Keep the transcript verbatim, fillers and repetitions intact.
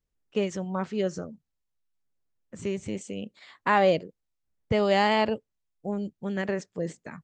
que es un mafioso. Sí, sí, sí. A ver, te voy a dar un, una respuesta.